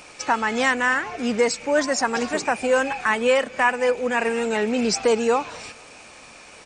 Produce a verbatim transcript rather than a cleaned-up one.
Esta mañana y después de esa manifestación, ayer tarde una reunión en el Ministerio